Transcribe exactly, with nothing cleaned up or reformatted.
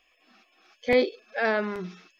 Okay, um